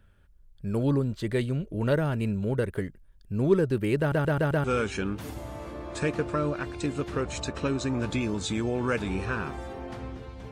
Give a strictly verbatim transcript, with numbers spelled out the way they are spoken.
நூலுஞ் சிகையும் உணராநின் மூடர்கள் நூலது Veda version. Take a proactive approach to closing the deals you already have.